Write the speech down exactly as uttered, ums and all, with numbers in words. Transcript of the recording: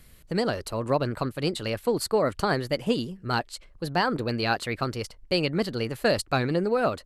The miller told Robin confidentially a full score of times that he, Much, was bound to win the archery contest, being admittedly the first bowman in the world.